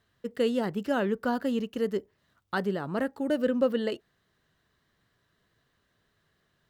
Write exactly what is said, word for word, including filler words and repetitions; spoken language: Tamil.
படுக்கை அதிக அழுக்காக இருக்கிறது, அதில் அமரக்கூட விரும்பவில்லை.